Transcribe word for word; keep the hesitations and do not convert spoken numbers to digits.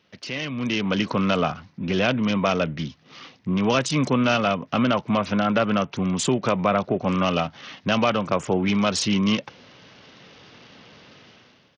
Tiɲɛ mun de Mali kɔnɔna la gɛlɛya jumɛn b'a la bi ni waati in kɔnɔna la an bɛna kuma fana an da bɛna tu musow ka baarako kɔnɔna la n'an b'a dɔn k'a fɔ huit mars ni